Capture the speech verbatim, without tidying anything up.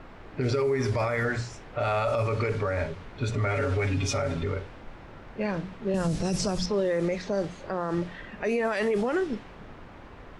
There's always buyers uh, of a good brand, just a matter of when you decide to do it. Yeah, yeah, that's absolutely, it makes sense. Um, you know, and one of